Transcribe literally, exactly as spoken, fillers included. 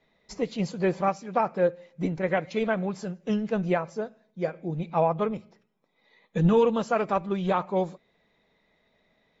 Este cinci sute de frați deodată, dintre care cei mai mulți sunt încă în viață, iar unii au adormit. În urmă s-a arătat lui Iacov